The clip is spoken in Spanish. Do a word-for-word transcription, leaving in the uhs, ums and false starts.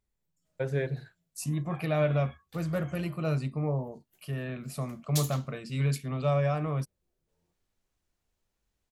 Puede ser. Sí, porque la verdad, pues ver películas así como que son como tan predecibles que uno sabe, ah, no,